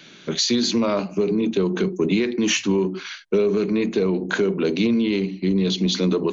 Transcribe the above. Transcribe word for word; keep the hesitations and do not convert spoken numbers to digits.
marksizma, vrnitev k podjetništvu, vrnitev k blaginji in jaz mislim, da bo